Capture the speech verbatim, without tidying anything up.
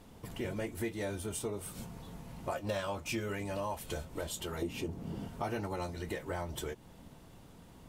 you know, make videos of sort of like now, during and after restoration. I don't know when I'm going to get round to it.